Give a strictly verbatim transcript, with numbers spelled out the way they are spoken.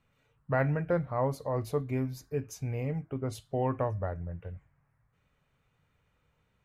Badminton House also gives its name to the sport of badminton.